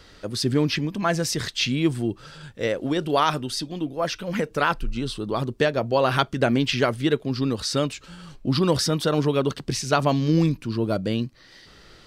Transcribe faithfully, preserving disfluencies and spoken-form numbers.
Você vê um time muito mais assertivo. É, o Eduardo, o segundo gol, acho que é um retrato disso. O Eduardo pega a bola rapidamente, já vira com o Júnior Santos. O Júnior Santos era um jogador que precisava muito jogar bem.